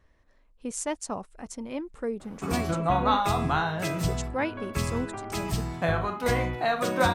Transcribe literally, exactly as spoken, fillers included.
He set off at an imprudent rate, which greatly exhausted him. Have a drink, have a drink.